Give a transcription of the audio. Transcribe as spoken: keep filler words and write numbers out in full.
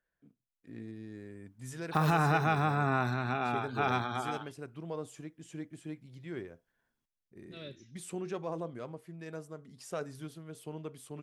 Eee, dizileri Ha ha fazla ha ha sevmiyorum yani. ha Şeyden dolayı. Diziler ha. mesela durmadan sürekli sürekli sürekli gidiyor ya. Eee, Evet. bir sonuca bağlanmıyor ama filmde en azından bir iki saat izliyorsun ve sonunda bir sonuç